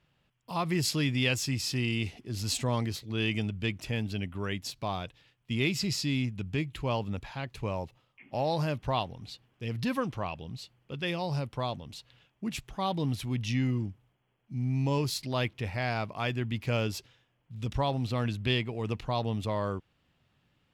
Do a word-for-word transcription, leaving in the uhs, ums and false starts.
Obviously, the S E C is the strongest league, and the Big Ten's in a great spot. The A C C, the Big twelve, and the Pac twelve all have problems. They have different problems, but they all have problems. Which problems would you most like to have, either because the problems aren't as big or the problems are